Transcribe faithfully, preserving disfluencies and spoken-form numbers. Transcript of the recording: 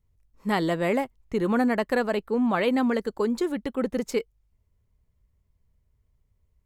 நல்ல வேள திருமணம் நடக்கற வரைக்கும் மழை நம்மளுக்கு கொஞ்சம் விட்டு கொடுத்துருச்சு.